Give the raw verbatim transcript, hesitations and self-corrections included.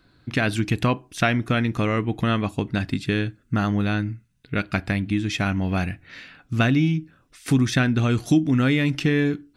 که از رو کتاب سعی میکنن این کارا رو بکنن و خب نتیجه معمولا رقت انگیز و شرم‌آوره. ولی فروشنده های خوب اونایی هستن که